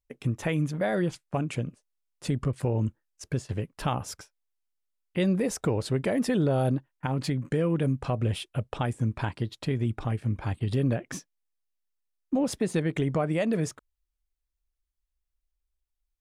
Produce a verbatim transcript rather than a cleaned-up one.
that contains various functions to perform specific tasks. In this course, we're going to learn how to build and publish a Python package to the Python package index. More specifically, by the end of this